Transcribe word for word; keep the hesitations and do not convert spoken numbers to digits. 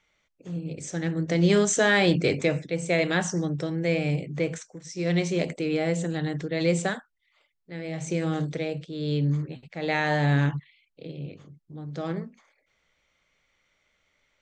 eh, zona montañosa y te, te ofrece además un montón de, de excursiones y actividades en la naturaleza, navegación, trekking, escalada, eh, un montón.